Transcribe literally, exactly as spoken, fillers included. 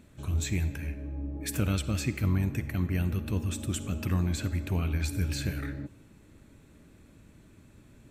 consciente, estarás básicamente cambiando todos tus patrones habituales del ser.